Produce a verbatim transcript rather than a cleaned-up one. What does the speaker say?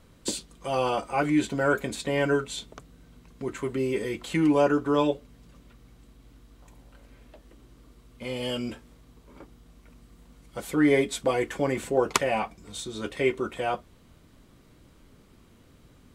Uh, I've used American Standards, which would be a Q letter drill, and a three eighths by twenty-four tap. This is a taper tap.